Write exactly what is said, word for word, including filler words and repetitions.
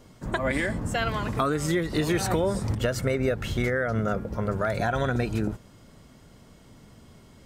Oh, right here? Santa Monica. Oh, this is your is your school? Just maybe up here on the on the right. I don't want to make you